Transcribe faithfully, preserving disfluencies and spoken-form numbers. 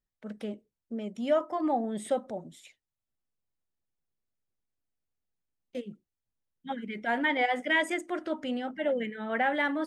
porque me dio como un soponcio. Sí. No, y de todas maneras, gracias por tu opinión, pero bueno, ahora hablamos